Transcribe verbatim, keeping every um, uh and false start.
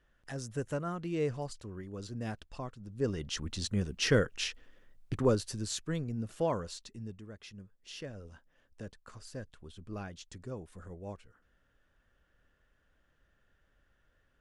As the Thénardier hostelry was in that part of the village which is near the church, it was to the spring in the forest in the direction of Chelles that Cosette was obliged to go for her water.